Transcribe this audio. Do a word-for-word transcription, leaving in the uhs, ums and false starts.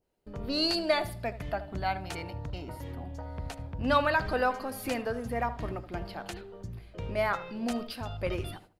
Divina, espectacular, miren esto. No me la coloco, siendo sincera, por no plancharla. Me da mucha pereza.